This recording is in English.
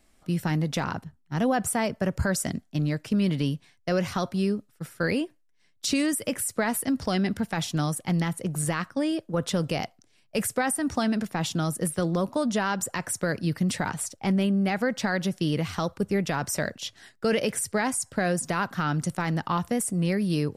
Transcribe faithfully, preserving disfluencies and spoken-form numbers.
you find a job, not a website, but a person in your community that would help you for free? Choose Express Employment Professionals, and that's exactly what you'll get. Express Employment Professionals is the local jobs expert you can trust, and they never charge a fee to help with your job search. Go to express pros dot com to find the office near you